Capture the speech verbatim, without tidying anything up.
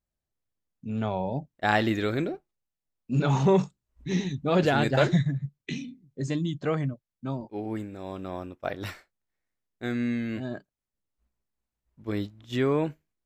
No, Ah, el hidrógeno. no, no, ¿Es un ya, ya. metal? Es el nitrógeno. No. Uy, no, no, no baila. Em, Eh, Voy yo.